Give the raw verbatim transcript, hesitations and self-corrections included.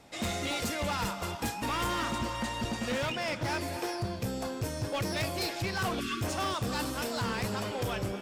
มีชื่อว่ามาเหนือเมฆครับบทเพลงที่ขี้เหล้าชอบกันทั้งหลายทั้งมวล